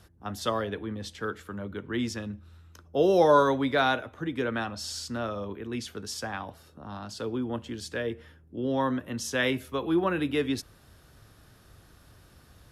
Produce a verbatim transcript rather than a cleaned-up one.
I'm sorry that we missed church for no good reason. Or we got a pretty good amount of snow, at least for the south. Uh, so we want you to stay warm and safe, but we wanted to give you